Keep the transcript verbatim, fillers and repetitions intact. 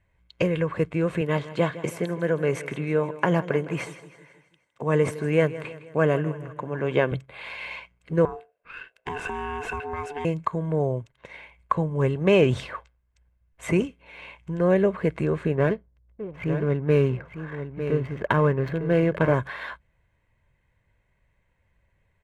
en el objetivo final. Ya, este número me describió al aprendiz, o al estudiante, o al alumno, como lo llamen. No, ese debe ser más bien como, como el medio, ¿sí? No el objetivo final, sino el medio. Entonces, ah, bueno, es un medio para